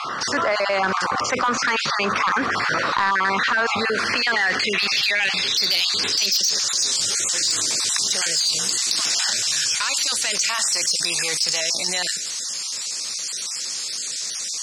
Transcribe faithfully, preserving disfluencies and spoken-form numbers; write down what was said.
uh, second time in camp. Uh, how do you feel uh, to be here today? Thank you. I feel fantastic to be here today. And, uh,